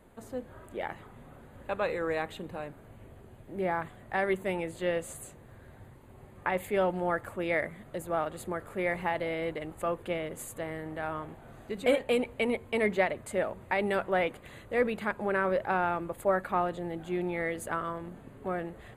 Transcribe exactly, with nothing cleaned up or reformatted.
Yeah. How about your reaction time? Yeah, everything is just, I feel more clear as well, just more clear-headed and focused and um, Did you in, in, in, energetic too. I know, like, there would be time when I was, um, before college in the juniors, um, when